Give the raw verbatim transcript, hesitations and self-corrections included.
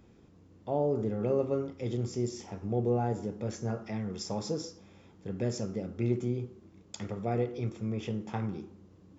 all the relevant agencies have mobilised their personnel and resources to the best of their ability and provided information timely